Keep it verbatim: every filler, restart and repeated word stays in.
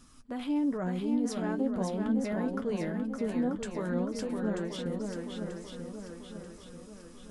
The handwriting is rather bold and very clear, with no twirls or flourishes.